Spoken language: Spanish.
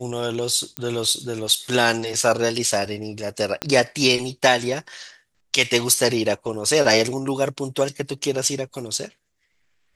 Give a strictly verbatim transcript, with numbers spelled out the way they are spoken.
uno de los, de los, de los planes a realizar en Inglaterra. Y a ti en Italia, ¿qué te gustaría ir a conocer? ¿Hay algún lugar puntual que tú quieras ir a conocer?